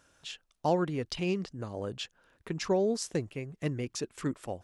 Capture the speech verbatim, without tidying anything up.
Already attained knowledge controls thinking and makes it fruitful.